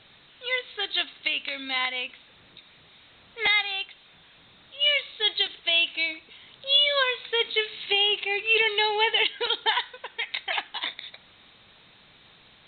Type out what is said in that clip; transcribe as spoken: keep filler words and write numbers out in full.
You're such a faker, Maddox. Maddox, you're such a faker. You are such a faker. You don't know whether to laugh or cry.